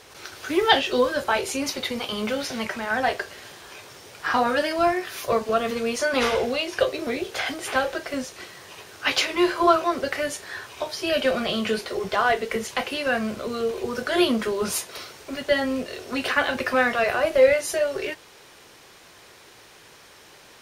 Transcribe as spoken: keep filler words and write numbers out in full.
pretty much all of the fight scenes between the angels and the Chimera, like however they were or whatever the reason, they were always got me really tensed up because I don't know who I want, because obviously I don't want the angels to all die because Akiva and all, all the good angels, but then we can't have the Chimera die either, so it